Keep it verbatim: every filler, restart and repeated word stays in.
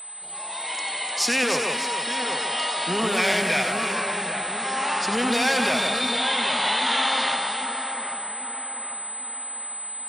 Sio? Mimi naenda. Si mimi naenda.